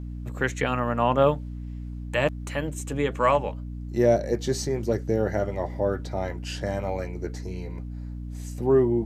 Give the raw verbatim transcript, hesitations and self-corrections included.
of Cristiano Ronaldo, that tends to be a problem. Yeah, it just seems like they're having a hard time channeling the team through